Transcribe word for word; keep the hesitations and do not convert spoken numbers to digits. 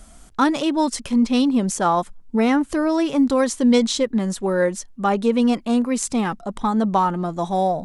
Unable to contain himself, Ram thoroughly endorsed the midshipman's words by giving an angry stamp upon the bottom of the hole.